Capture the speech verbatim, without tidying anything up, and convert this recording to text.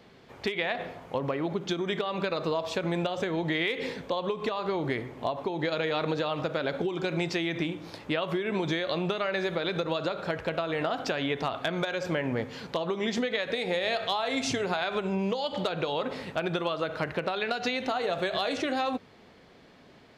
ठीक है। और भाई वो कुछ जरूरी काम कर रहा था तो आप शर्मिंदा से होगे तो आप लोग क्या कहोगे, आप कहोगे अरे यार मुझे आने से पहले कॉल करनी चाहिए थी, या फिर मुझे अंदर आने से पहले दरवाजा खटखटा लेना चाहिए था, एम्बेरसमेंट में। तो आप लोग इंग्लिश में कहते हैं I should have knock the door, यानी दरवाजा खटखटा लेना चाहिए था, या फिर आई शुड हैव